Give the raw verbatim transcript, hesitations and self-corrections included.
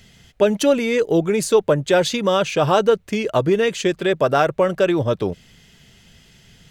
પંચોલીએ ઓગણીસસો પંચ્યાશીમાં 'શહાદત'થી અભિનય ક્ષેત્રે પદાર્પણ કર્યું હતું.